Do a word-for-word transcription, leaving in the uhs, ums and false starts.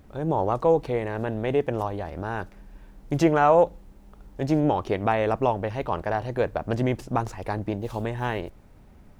เฮ้ยหมอว่าก็โอเคนะมันไม่ได้เป็นรอยใหญ่มากจริงๆแล้วจริงๆหมอเขียนใบรับรองไปให้ก่อนก็ได้ถ้าเกิดแบบมันจะมีบางสายการบินที่เขาไม่ให้